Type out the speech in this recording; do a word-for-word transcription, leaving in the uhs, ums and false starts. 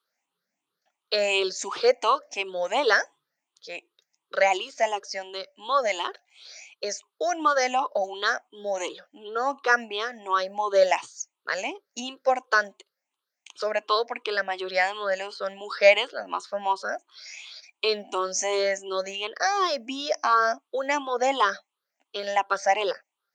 El sujeto que modela, que realiza la acción de modelar, es un modelo o una modelo. No cambia, no hay modelas, ¿vale? Importante, sobre todo porque la mayoría de modelos son mujeres, las más famosas. Entonces no digan, ay, vi a una modela en la pasarela.